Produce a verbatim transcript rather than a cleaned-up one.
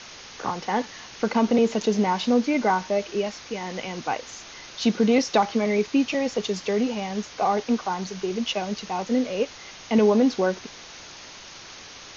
content for companies such as National Geographic, E S P N, and Vice. She produced documentary features such as Dirty Hands, The Art and Crimes of David Cho in two thousand eight, and A Woman's Work